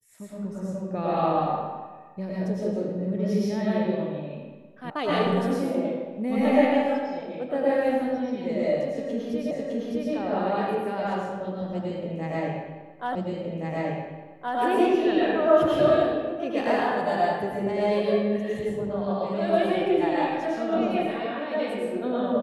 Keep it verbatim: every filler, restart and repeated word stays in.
そっかそっか。いや、いや、ちょっとちょっと無理無理しなしないいように。ように。はい、楽しんで。お互いね、楽しんで。お互い楽しんで、ちょっとキッチン、キッチンカーはいつかそこの食べてみたい。あ、食べてみたい。あ、ぜぜひ、ひ、こういう時があったら、絶対、そこのお店に行くから、食事がないです。うん。